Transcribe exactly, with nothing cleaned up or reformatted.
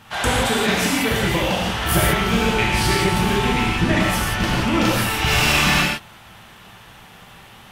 Festival. vijfentwintig en zevenentwintig juni met